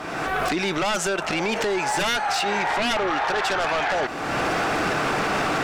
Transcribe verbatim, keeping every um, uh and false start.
Filip Lazar trimite exact și Farul trece în avantaj.